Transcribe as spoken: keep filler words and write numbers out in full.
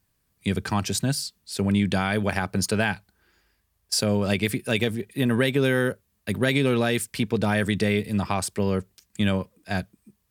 You have a consciousness. So when you die, what happens to that? So like if like if in a regular like regular life, people die every day in the hospital or, you know, at